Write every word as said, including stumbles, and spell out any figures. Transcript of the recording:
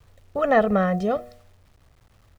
un armadio,